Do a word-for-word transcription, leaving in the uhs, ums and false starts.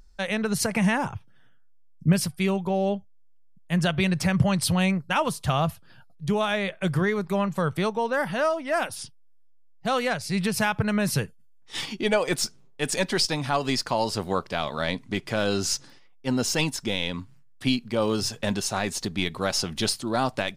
into the second half. Miss a field goal, ends up being a ten-point swing. That was tough. Do I agree with going for a field goal there? Hell yes. Hell yes. He just happened to miss it. You know, it's it's interesting how these calls have worked out, right? Because in the Saints game, Pete goes and decides to be aggressive just throughout that